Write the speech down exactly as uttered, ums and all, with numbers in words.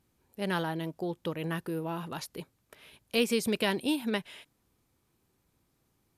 venäläinen kulttuuri näkyy vahvasti. Ei siis mikään ihme,